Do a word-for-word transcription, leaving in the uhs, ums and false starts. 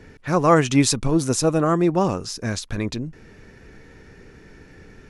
"How large do you suppose the Southern army was?" asked Pennington.